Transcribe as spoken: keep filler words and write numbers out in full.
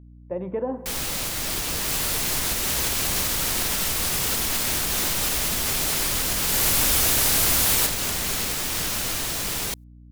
تاني كده.